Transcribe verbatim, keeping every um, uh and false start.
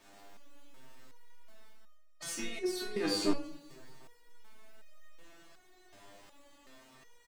Isso, isso.